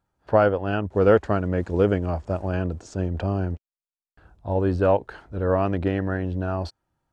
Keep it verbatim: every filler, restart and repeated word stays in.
private land where they're trying to make a living off that land at the same time. All these elk that are on the game range now,